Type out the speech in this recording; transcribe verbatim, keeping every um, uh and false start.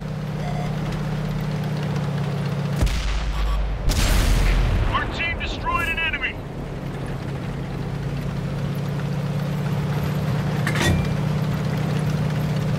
Our team destroyed an enemy.